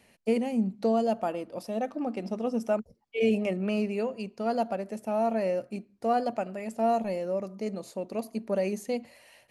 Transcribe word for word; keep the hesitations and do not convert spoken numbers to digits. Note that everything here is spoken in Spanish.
Era en toda la pared, o sea, era como que nosotros estábamos en el medio y toda la pared estaba alrededor, y toda la pantalla estaba alrededor de nosotros y por ahí se